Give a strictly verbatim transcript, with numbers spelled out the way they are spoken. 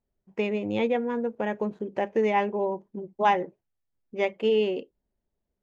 Te venía llamando para consultarte de algo puntual, ya que